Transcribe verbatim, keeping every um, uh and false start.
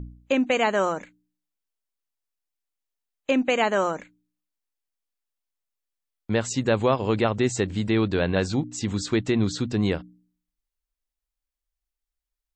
Emperador. Emperador. Merci d'avoir regardé cette vidéo de Hanazu. Si vous souhaitez nous soutenir,